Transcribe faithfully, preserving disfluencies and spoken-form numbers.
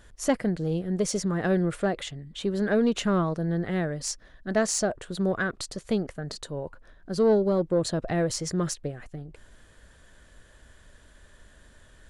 Secondly, and this is my own reflection, she was an only child and an heiress, and as such was more apt to think than to talk, as all well-brought-up heiresses must be, I think.